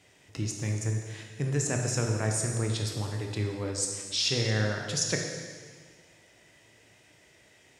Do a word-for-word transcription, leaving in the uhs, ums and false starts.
these things. And in this episode, what I simply just wanted to do was share just a